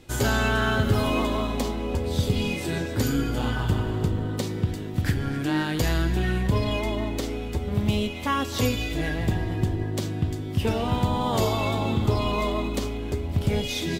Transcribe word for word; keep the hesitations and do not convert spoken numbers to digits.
今日も景色